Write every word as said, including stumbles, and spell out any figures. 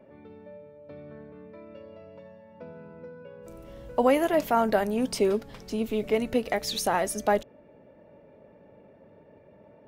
A way that I found on YouTube to give your guinea pig exercise is by